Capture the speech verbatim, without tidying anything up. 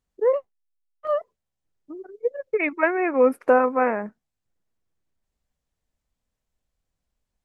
Sí, igual me gustaba.